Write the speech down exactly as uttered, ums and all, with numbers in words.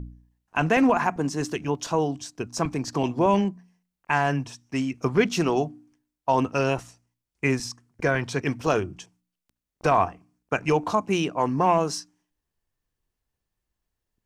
And then what happens is that you're told that something's gone wrong and the original on Earth is going to implode, die. But your copy on Mars